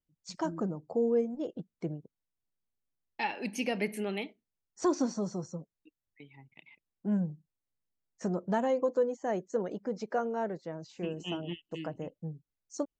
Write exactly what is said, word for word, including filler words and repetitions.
近くの公園に行ってみる。あ、うちが別のね。そうそうそうそうそう。はいはいはい。うん。その、習い事にさ、いつも行く時間があるじゃん、週さんとかで。うん。その